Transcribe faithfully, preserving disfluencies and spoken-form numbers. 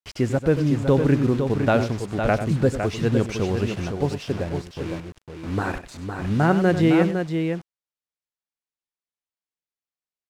zapewni dobry grunt pod dalszą współpracę i bezpośrednio przełoży się na postrzeganie Twojej marki. Mam nadzieję,